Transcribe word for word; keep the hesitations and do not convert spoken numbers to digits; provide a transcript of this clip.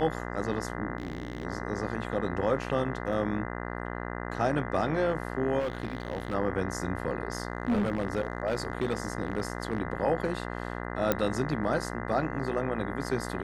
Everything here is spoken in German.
also das, das sage ich gerade in Deutschland, ähm, keine Bange vor Kreditaufnahme, wenn es sinnvoll ist. Mhm. Wenn man selbst weiß, okay, das ist eine Investition, die brauche ich, äh, dann sind die meisten Banken, solange man eine gewisse Historie